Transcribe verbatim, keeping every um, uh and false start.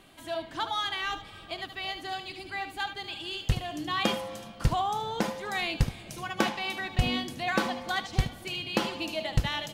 So come on out in the fan zone. You can grab something to eat, get a nice cold drink. It's one of my favorite bands. They're on the Clutch Hit C D. You can get that at